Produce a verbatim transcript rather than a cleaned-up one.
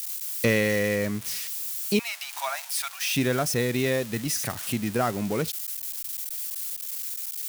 E in edicola iniziò ad uscire la serie degli scacchi di Dragon Ball